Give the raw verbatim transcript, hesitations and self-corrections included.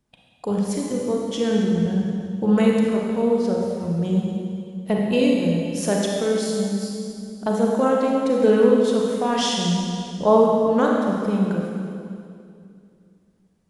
Considerable journeymen who made proposals for me, and even such persons as, according to the rules of fashion, ought not to think of me.